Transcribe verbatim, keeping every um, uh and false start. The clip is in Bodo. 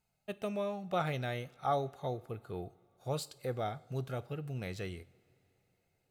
एटमाव बाहायनाय आव-फावफोरखौ हस्त एबा मुद्राफोर बुंनाय जायो।